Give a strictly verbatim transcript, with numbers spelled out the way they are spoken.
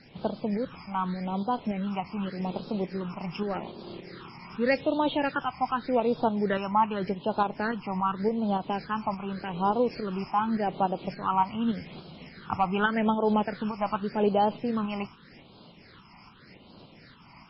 tersebut, namun nampaknya hingga kini rumah tersebut belum terjual. Direktur Masyarakat Advokasi Warisan Budaya Madya Yogyakarta, Jomarbun, menyatakan pemerintah harus lebih tanggap pada persoalan ini. Apabila memang rumah tersebut dapat divalidasi memiliki